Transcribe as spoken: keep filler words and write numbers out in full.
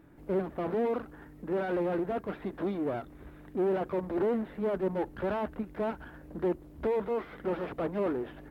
en favor de la legalidad constituida y de la convivencia democrática de todos los españoles,